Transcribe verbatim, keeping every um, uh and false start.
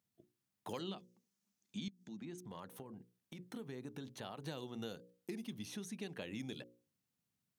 കൊള്ളാം. ഈ പുതിയ സ്മാർട്ട് ഫോൺ ഇത്ര വേഗത്തിൽ ചാർജ് ആവുമെന്ന് എനിക്ക് വിശ്വസിക്കാൻ കഴിയുന്നില്ല.